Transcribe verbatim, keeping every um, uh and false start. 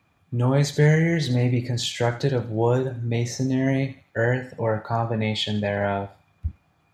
Noise barriers may be constructed of wood, masonry, earth, or a combination thereof.